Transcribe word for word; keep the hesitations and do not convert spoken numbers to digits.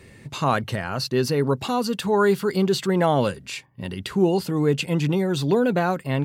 Podcast is a repository for industry knowledge and a tool through which engineers learn about and